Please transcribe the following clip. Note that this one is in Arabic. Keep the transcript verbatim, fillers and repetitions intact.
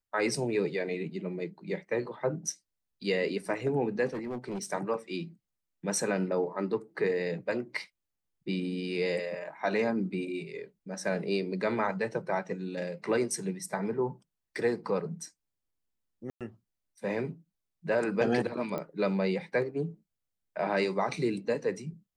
عايزهم ي- يعني ي- لما يك- يحتاجوا حد ي- يفهمهم الداتا دي ممكن يستعملوها في إيه. مثلا لو عندك آه، بنك بي آه، حاليا بي مثلا إيه مجمع الداتا بتاعت الكلاينتس اللي بيستعملوا كريدت كارد. مم. فاهم؟ ده البنك ده تمام. لما لما يحتاجني هيبعت لي الداتا دي